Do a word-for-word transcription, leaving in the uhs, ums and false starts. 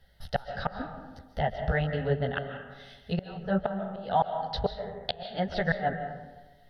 dot com. That's Brandy with an I. You can also follow me on Twitter and Instagram